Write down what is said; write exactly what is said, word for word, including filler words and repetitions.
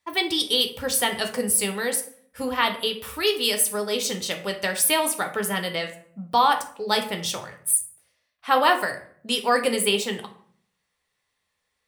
seventy-eight percent of consumers who had a previous relationship with their sales representative bought life insurance. However, the organization